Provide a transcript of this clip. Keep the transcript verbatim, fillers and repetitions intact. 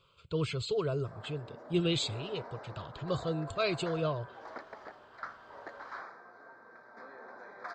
都是肃然冷峻的，因为谁也不知道他们很快就要